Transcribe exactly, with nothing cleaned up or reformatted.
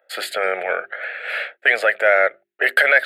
system or things like that. It connects